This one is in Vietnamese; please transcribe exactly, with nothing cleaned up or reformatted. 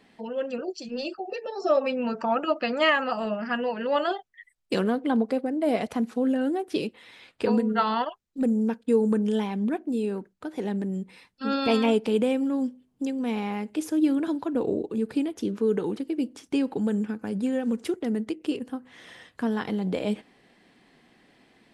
Ồ, luôn nhiều lúc chị nghĩ không biết bao giờ mình mới có được cái nhà mà ở Hà Nội luôn á. Kiểu nó là một cái vấn đề ở thành phố lớn á chị, kiểu Ừ mình đó. mình mặc dù mình làm rất nhiều, có thể là mình cày Ừ. ngày cày đêm luôn, nhưng mà cái số dư nó không có đủ, nhiều khi nó chỉ vừa đủ cho cái việc chi tiêu của mình, hoặc là dư ra một chút để mình tiết kiệm thôi, còn lại là để